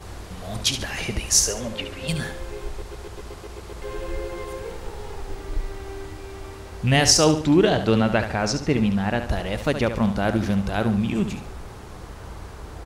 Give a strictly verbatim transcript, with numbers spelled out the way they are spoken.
Monte da Redenção Divina? Nessa altura, a dona da casa terminara a tarefa de aprontar o jantar humilde.